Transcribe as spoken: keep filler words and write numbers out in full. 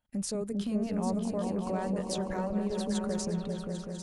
And so the king and all the court were glad that Sir Palomides was christened.